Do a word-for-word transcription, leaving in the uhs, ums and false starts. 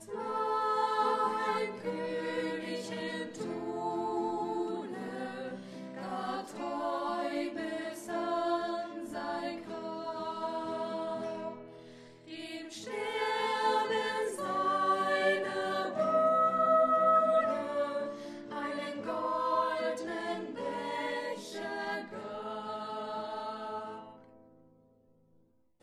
Sein König im Throne, gar treu bis an sein Grab. Im Sterben seiner Brüder einen goldenen Becher gab.